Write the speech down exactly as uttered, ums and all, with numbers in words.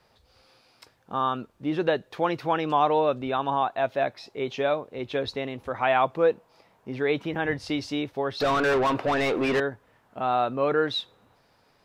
Um, these are the twenty twenty model of the Yamaha F X H O, H O standing for high output. These are eighteen hundred c c, four-cylinder, one point eight liter uh, motors.